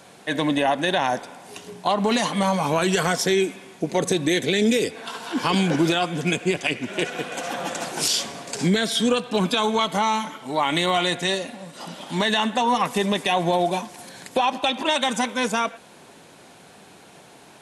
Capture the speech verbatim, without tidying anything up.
ये तो मुझे याद नहीं रहा आज। और बोले हम हम हवाई जहाज से ऊपर से देख लेंगे, हम गुजरात में नहीं आएंगे। मैं सूरत पहुंचा हुआ था, वो आने वाले थे, मैं जानता हूँ आखिर में क्या हुआ होगा। तो आप कल्पना कर सकते हैं साहब,